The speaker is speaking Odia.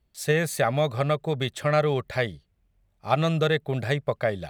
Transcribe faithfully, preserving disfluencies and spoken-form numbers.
ସେ ଶ୍ୟାମଘନକୁ ବିଛଣାରୁ ଉଠାଇ, ଆନନ୍ଦରେ କୁଣ୍ଢାଇ ପକାଇଲା ।